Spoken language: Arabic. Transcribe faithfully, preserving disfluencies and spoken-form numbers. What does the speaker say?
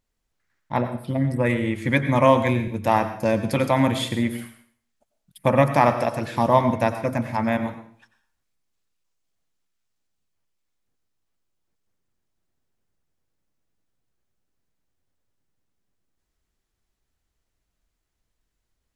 على افلام زي في بيتنا راجل بتاعت بطولة عمر الشريف. اتفرجت على بتاعت الحرام بتاعت فاتن حمامة.